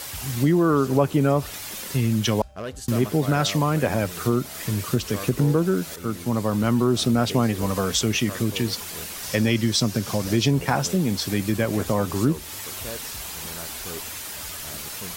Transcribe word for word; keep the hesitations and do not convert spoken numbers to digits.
we were lucky enough in July I like to Naples Mastermind to have Kurt and Krista Kippenberger. Kurt's one of our members of Mastermind. He's one of our associate coaches. And they do something called vision casting. And so they did that with our group.